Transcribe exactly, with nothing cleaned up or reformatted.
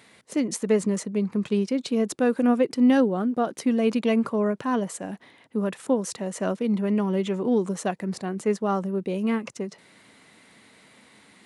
Since the business had been completed, she had spoken of it to no one but to Lady Glencora Palliser, who had forced herself into a knowledge of all the circumstances while they were being acted.